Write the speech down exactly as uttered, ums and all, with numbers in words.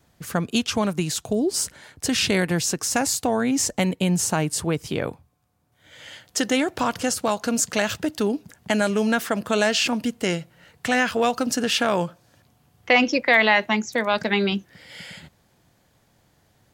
from each one of these schools to share their success stories and insights with you. Today, our podcast welcomes Claire Petou, an alumna from Collège Champité. Claire, welcome to the show. Thank you, Carla. Thanks for welcoming me.